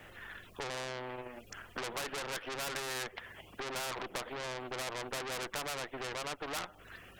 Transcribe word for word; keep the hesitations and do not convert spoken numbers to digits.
con los bailes regionales de la agrupación de la rondalla de Tama de aquí de Granátula,